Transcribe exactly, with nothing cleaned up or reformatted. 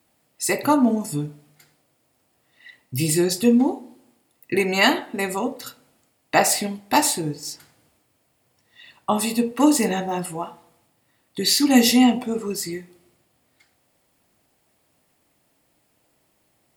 C'est comme on veut. Diseuse de mots, les miens, les vôtres, passion passeuse. Envie de poser là ma voix, de soulager un peu vos yeux.